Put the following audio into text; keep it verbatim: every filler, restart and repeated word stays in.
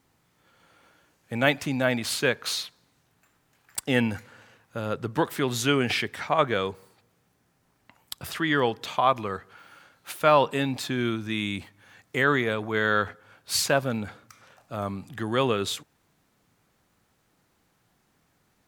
In nineteen ninety-six, in uh, the Brookfield Zoo in Chicago, a three-year-old toddler fell into the area where seven um, gorillas